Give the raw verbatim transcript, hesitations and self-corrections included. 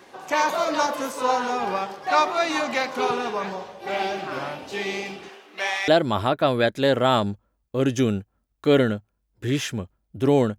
Careful not to swallow a couple, you get colder one more. जाल्यार महाकाव्यांतले राम, अर्जुन, कर्ण, भीष्म, द्रोण